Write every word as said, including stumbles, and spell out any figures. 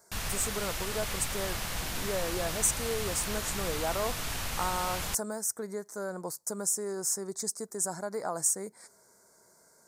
Co si budeme povídat, prostě je, je hezky, je slunečno, je jaro a chceme sklidit, nebo chceme si, si vyčistit ty zahrady a lesy.